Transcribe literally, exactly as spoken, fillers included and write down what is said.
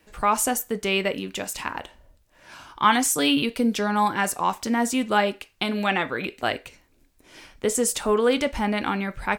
Process the day that you've just had. Honestly, you can journal as often as you'd like and whenever you'd like. This is totally dependent on your